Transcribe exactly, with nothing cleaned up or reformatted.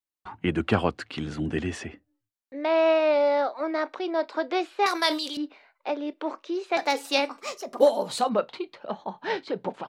et de carottes qu'ils ont délaissées. Mais on a pris notre dessert, Mamie Lee. Elle est pour qui, cette assiette? Oh, ça, ma petite, oh, c'est pour faire